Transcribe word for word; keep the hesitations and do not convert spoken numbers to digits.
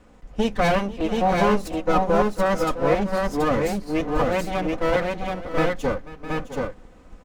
He currently holds the Boxers Race Wars with Canadian Canadian Merger.